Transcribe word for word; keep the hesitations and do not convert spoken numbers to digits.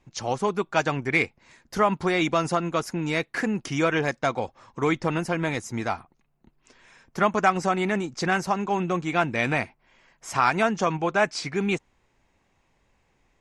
저소득 가정들이 트럼프의 이번 선거 승리에 큰 기여를 했다고 로이터는 설명했습니다. 트럼프 당선인은 지난 선거운동 기간 내내 사 년 전보다 지금이